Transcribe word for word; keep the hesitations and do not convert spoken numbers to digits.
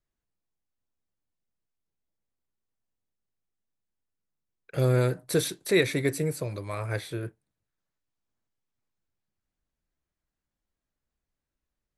呃，这是这也是一个惊悚的吗？还是